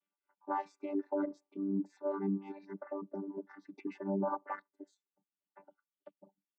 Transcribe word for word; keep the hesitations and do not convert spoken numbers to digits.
I stand for its being slow and manageable, building a constitutional law practice.